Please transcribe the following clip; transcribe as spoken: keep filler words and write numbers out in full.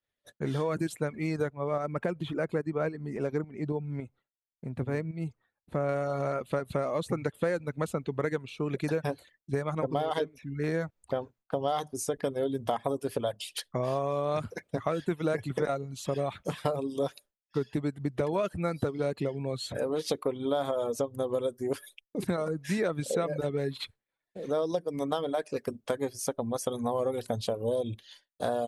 اللي هو تسلم ايدك، ما بقى ما اكلتش الاكله دي بقى الى غير من ايد امي. انت فاهمني؟ ف... ف... فاصلا ده كفايه انك مثلا تبقى راجع من الشغل كده، زي ما احنا كان كنا معايا راجعين من واحد الكليه. كان كان معايا واحد في السكن يقول لي انت حاطط إيه في الاكل. اه، حاولت في الاكل فعلا الصراحه. الله. كنت بت- بتدوخنا انت بالاكل يا ابو ناصر. يا باشا كلها سمنه بلدي. اديها بالسمنه يا باشا. لا والله كنا نعمل اكل، كنت اجي في السكن مثلا ان هو راجل كان شغال